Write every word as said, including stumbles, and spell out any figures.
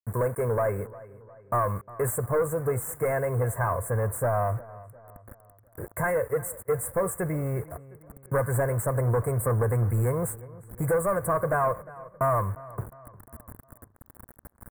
blinking light um, is supposedly scanning his house, and it's uh, kind of it's it's supposed to be representing something looking for living beings. He goes on to talk about um,